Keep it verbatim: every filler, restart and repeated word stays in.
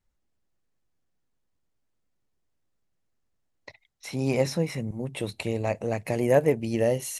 Sí, eso dicen muchos, que la, la calidad de vida es